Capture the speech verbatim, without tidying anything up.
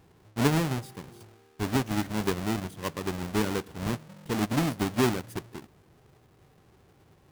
Dans les mêmes instances, le jour du jugement dernier ne sera pas demandé à l'être humain quelle Église de Dieu il accepte.